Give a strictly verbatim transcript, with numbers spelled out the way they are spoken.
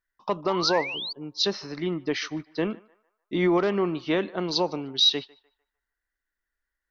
Qad anẓad nettat d Linda Swinton i yuran ungal Anẓad n Messick.